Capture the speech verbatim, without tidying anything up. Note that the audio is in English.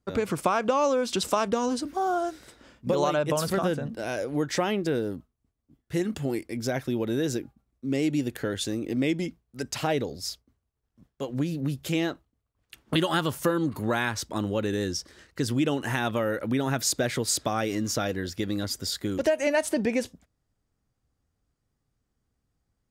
I pay for five dollars, just five dollars a month. But a lot like, of bonus content. The, uh, we're trying to pinpoint exactly what it is. It may be the cursing, it may be the titles, but we we can't. We don't have a firm grasp on what it is because we don't have our we don't have special spy insiders giving us the scoop. But that and that's the biggest.